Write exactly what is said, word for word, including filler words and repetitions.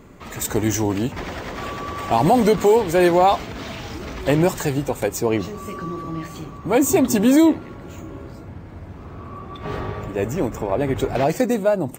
Qu'est-ce qu'elle est jolie. Alors, manque de peau, vous allez voir. Elle meurt très vite, en fait, c'est horrible. Je ne sais comment vous remercier. Moi aussi, un petit bisou. Il a dit, on trouvera bien quelque chose. Alors, il fait des vannes, en plus.